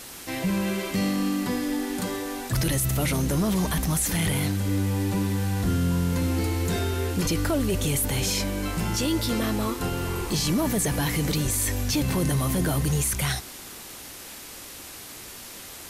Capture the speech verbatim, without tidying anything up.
które stworzą domową atmosferę. Gdziekolwiek jesteś. Dzięki, mamo. Zimowe zapachy Breeze. Ciepło domowego ogniska.